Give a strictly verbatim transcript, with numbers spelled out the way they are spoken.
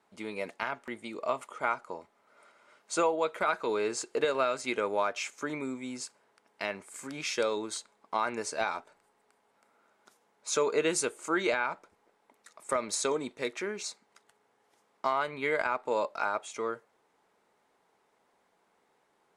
doing an app review of Crackle. So what Crackle is, it allows you to watch free movies and free shows on this app. So it is a free app from Sony Pictures on your Apple App Store.